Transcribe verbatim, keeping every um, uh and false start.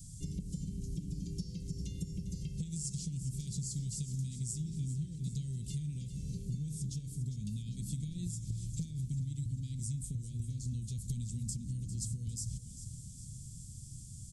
this is Sean from Fashion Studio seven Magazine. I'm here at the Diary of Canada with Jeff Gunn. Now, if you guys have been reading our magazine for a while, you guys will know Jeff Gunn has written some articles for us.